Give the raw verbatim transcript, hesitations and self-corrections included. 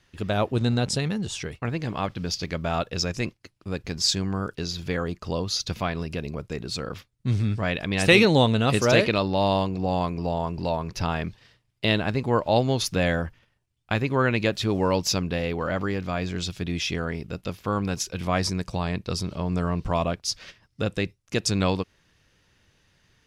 about within that same industry. What I think I'm optimistic about is I think the consumer is very close to finally getting what they deserve. Mm-hmm. Right? I mean, it's I taken long enough, it's right? It's taken a long, long, long, long time. And I think we're almost there. I think we're going to get to a world someday where every advisor is a fiduciary, that the firm that's advising the client doesn't own their own products, that they get to know the